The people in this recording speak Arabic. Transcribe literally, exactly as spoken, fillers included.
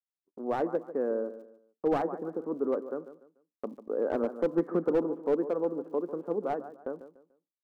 وعايزك هو عايزك ان انت ترد دلوقتي، فاهم؟ طب انا اتصل بيك وانت برضه مش فاضي، فانا برضه مش فاضي، فمش هرد عادي، فاهم؟